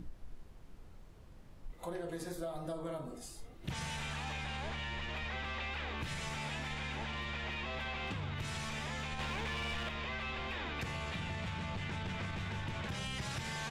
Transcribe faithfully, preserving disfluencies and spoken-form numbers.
これがベセスダアンダーグラウンドです。